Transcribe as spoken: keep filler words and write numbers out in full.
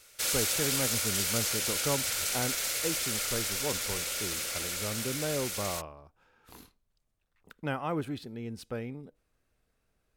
Great, Kevin Magnuson with manscaped dot com and eighteenth place with one point two, Alexander Nailbar. Now, I was recently in Spain